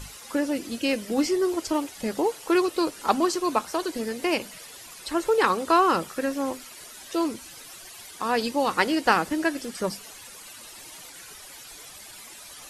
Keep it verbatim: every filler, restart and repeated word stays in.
그래서 이게 모시는 것처럼 되고, 그리고 또 안 모시고 막 써도 되는데 잘 손이 안 가. 그래서 좀 아 이거 아니다 생각이 좀 들었어.